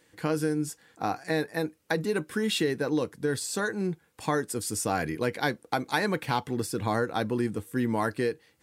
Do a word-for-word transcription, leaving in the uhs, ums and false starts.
cousins. Uh, and, and I did appreciate that, look, there's certain parts of society. Like I, I'm, I am a capitalist at heart. I believe the free market